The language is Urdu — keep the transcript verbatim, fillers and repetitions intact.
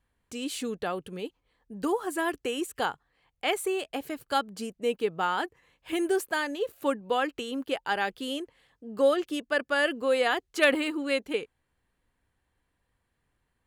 ٹی شوٹ آؤٹ میں دو ہزار تئیس کا S A F F cup جیتنے کے بعد ہندوستانی فٹ بال ٹیم کے اراکین گول کیپر پر گویا چڑھے ہوئے تھے۔